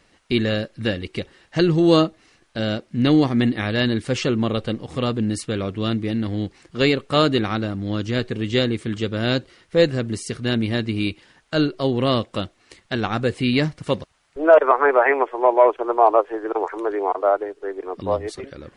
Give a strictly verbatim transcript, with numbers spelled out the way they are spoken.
إلى ذلك. هل هو نوع من إعلان الفشل مرة أخرى بالنسبة للعدوان بأنه غير قادر على مواجهة الرجال في الجبهات فيذهب لاستخدام هذه الأوراق العبثية؟ تفضل. بسم الله الرحمن الرحيم، وصلى الله وسلم على سيدنا محمد وعلى آله الطيبين الطاهرين.